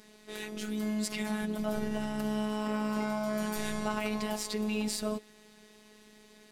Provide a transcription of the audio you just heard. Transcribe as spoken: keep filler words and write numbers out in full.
Dreams can alive by destiny so